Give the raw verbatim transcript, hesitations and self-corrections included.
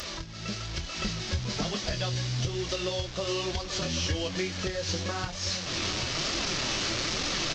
I would head up to the local once I showed me face and mass.